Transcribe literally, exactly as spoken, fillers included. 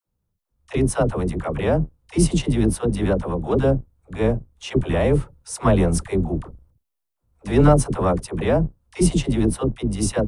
тридцатого декабря тысяча девятьсот девятого года, Г. Чепляев, Смоленской губ. двенадцатого октября тысяча девятьсот пятьдесят